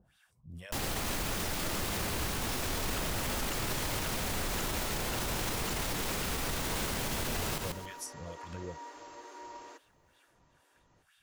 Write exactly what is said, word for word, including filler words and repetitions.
Нет. Продавец продает.